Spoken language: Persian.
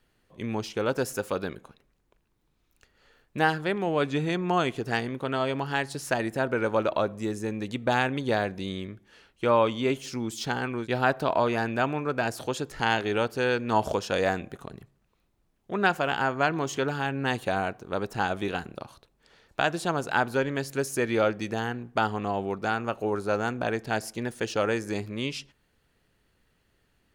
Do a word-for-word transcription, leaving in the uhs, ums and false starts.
این مشکلات استفاده میکنیم. نحوه مواجهه مایی که تعیین میکنه آیا ما هرچه سریعتر به روال عادی زندگی برمیگردیم یا یک روز، چند روز یا حتی آیندهمون رو دستخوش تغییرات ناخوشایند میکنیم. اون نفر اول مشکل رو حل نکرد و به تعویق انداخت. بعدش هم از ابزاری مثل سریال دیدن، بهانه آوردن و غر زدن برای تسکین فشارهای ذهنیش